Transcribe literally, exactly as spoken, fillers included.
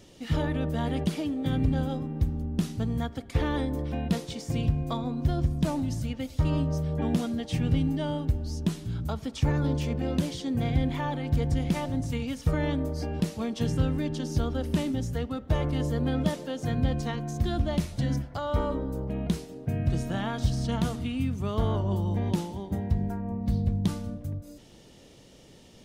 You heard about a king, I know, but not the kind that you see on the throne. You see that he's the one that truly knows of the trial and tribulation and how to get to heaven. See, his friends weren't just the richest or the famous, they were beggars and the lepers and the tax collectors. Oh, cause that's just how he rolls.